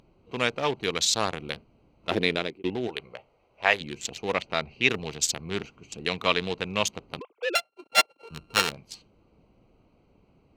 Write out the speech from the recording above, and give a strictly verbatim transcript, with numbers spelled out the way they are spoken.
Tuneet autiolle saarelle, tai niin ainakin luulimme, häijyssä, suorastaan hirmuisessa myrskyssä, jonka oli muuten nostattanut